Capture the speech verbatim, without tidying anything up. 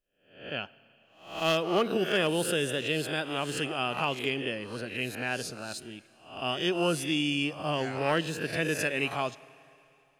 Yeah. Uh, one cool thing I will say is that James Madison, obviously uh, College Game Day was at James Madison last week. Uh, it was the uh, largest attendance at any college